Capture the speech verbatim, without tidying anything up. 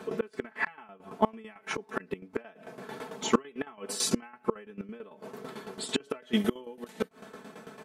what that's going to have on the actual printing bed. So right now it's smack right in the middle. Let's just actually go over to